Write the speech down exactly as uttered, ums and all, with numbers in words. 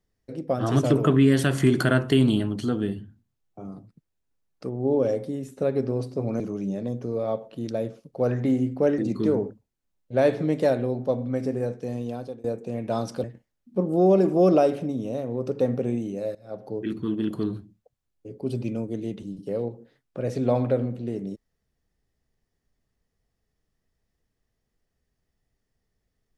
कि पाँच हाँ छः साल मतलब हो गए। कभी ऐसा फील कराते ही नहीं है मतलब है। हाँ, तो वो है कि इस तरह के दोस्त तो होने जरूरी है, नहीं तो आपकी लाइफ क्वालिटी क्वालिटी जीते बिल्कुल। हो। लाइफ में क्या, लोग पब में चले जाते हैं, यहाँ चले जाते हैं, डांस करें, पर वो वो लाइफ नहीं है, वो तो टेम्परेरी है आपको। बिल्कुल बिल्कुल। ये कुछ दिनों के लिए ठीक है वो, पर ऐसे लॉन्ग टर्म के लिए नहीं।